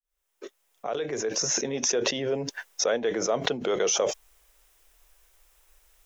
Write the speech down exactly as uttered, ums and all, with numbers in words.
Alle Gesetzesinitiativen seien der gesamten Bürgerschaft